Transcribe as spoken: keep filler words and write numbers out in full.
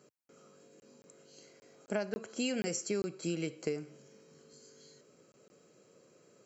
продуктивность и утилиты